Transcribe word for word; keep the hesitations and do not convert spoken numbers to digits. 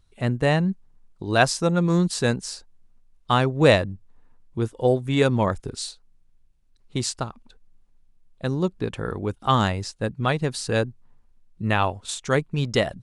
And then, less than a moon since, I wed with Olvia Marthis." He stopped and looked at her with eyes that might have said, "Now strike me dead."